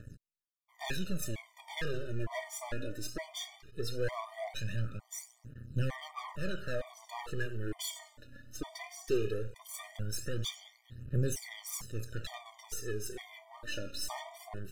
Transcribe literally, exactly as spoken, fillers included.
As you can see, here on the right side of the spreadsheet is where action happens. Now, edit that document merge script, so it takes data from the spreadsheet. In this case, this particular case is a workshop site form